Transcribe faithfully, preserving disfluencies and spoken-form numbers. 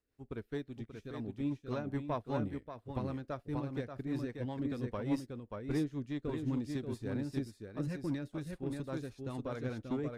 O prefeito de Quixeramobim, Clébio Pavone, o parlamentar afirma que a crise econômica no país prejudica os municípios cearenses, mas reconhece o esforço da gestão para garantir o